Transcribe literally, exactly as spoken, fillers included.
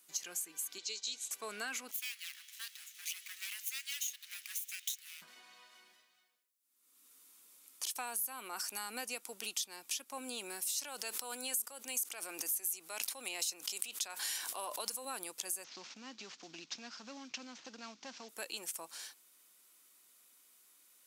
rosyjskie dziedzictwo narzucenia datów Bożego Narodzenia siódmego stycznia. Trwa zamach na media publiczne. Przypomnijmy, w środę po niezgodnej z prawem decyzji Bartłomieja Sienkiewicza o odwołaniu prezesów mediów publicznych wyłączono sygnał T V P Info.